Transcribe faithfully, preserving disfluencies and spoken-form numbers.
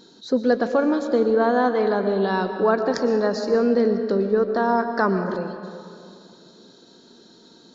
Su plataforma es derivada de la de la cuarta generación del Toyota Camry.